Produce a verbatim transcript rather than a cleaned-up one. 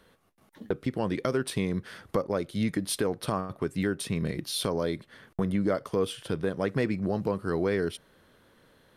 the people on the other team, but like you could still talk with your teammates. So like when you got closer to them, like maybe one bunker away or